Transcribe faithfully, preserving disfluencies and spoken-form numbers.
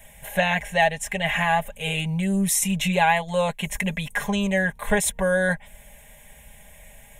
fact that it's going to have a new C G I look. It's going to be cleaner, crisper.